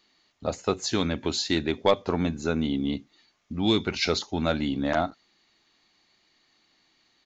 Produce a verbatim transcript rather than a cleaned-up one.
La stazione possiede quattro mezzanini, due per ciascuna linea.